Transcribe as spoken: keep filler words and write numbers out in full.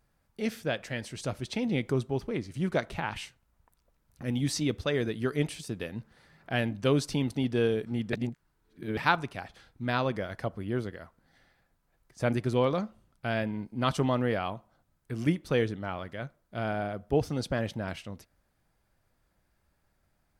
if that transfer stuff is changing, it goes both ways. If you've got cash and you see a player that you're interested in, and those teams need to need to have the cash. Malaga a couple of years ago, Santi Cazorla and Nacho Monreal, elite players at Malaga, uh, both in the Spanish national team.